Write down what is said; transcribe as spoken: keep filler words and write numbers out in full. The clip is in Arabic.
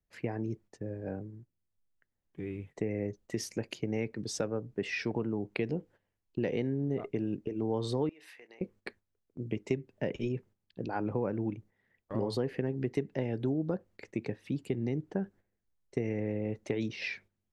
في يعني ت... ايه. ت... تسلك هناك بسبب الشغل وكده، لأن اه. ال... الوظائف هناك بتبقى ايه، اللي على اللي هو قالوا لي، اه. الوظائف هناك بتبقى يا دوبك تكفيك ان انت ت... تعيش.